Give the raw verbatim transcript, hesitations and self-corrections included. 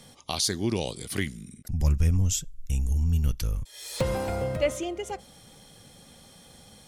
aseguró Odefrin. Volvemos en un minuto. ¿Te sientes a...